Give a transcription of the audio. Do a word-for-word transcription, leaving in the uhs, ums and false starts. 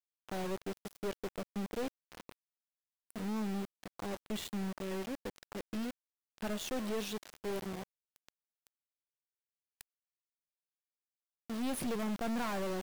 А вот если сверху посмотреть, она у нас такая пышненькая веточка и хорошо держит форму. Если вам понравилось